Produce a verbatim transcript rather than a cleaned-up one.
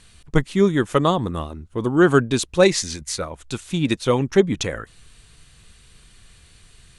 a peculiar phenomenon, for the river displaces itself to feed its own tributary.